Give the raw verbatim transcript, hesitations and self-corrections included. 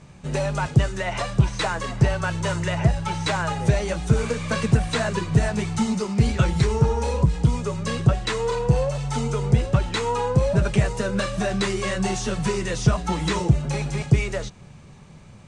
내 만남래 햇빛산 내 만남래 햇빛산 They are full of fucking the feeling They make do me or you Do me or you Do me or you Never get them at me and it should be the shop for you